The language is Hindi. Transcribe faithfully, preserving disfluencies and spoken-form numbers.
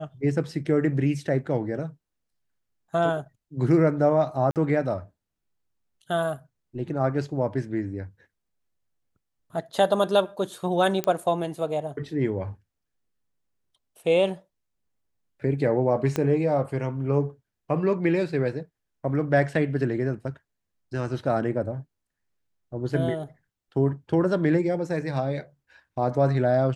ये सब सिक्योरिटी ब्रीच टाइप का हो गया ना। तो हाँ गुरु रंधावा आ तो गया था, हाँ। लेकिन आगे उसको वापस भेज दिया। अच्छा, तो मतलब कुछ हुआ नहीं परफॉर्मेंस वगैरह? कुछ नहीं हुआ। फिर? फिर क्या, वो वापस चले गया। फिर हम लोग हम लोग मिले उसे वैसे। हम लोग बैक साइड पे चले गए तब तक, जहाँ से उसका आने का था। हम उसे मिले, हाँ थोड़, थोड़ा सा मिले, क्या बस ऐसे हाय, हाथ वाथ हिलाया,